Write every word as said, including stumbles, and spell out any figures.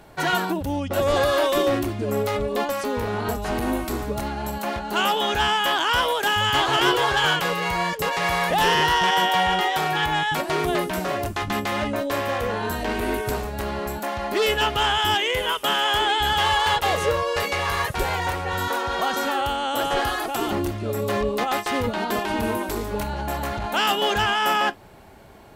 Chakubuyo Ahora, ahora, ahora Inama, inama Ahora